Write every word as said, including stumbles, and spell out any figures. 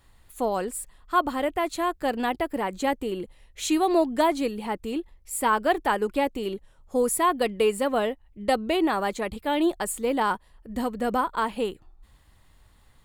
False हा भारताच्या कर्नाटक राज्यातील शिवमोग्गा जिल्ह्यातील सागर तालुक्यातील होसागड्डेजवळ डब्बे नावाच्या ठिकाणी असलेला धबधबा आहे.